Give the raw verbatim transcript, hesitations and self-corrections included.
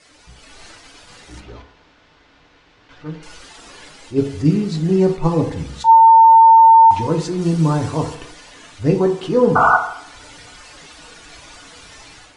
If these Neapolitans rejoicing in my heart, they would kill me.